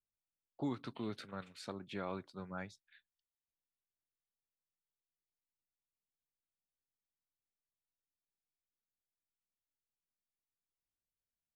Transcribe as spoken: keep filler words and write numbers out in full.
Curto, curto, mano, sala de aula e tudo mais.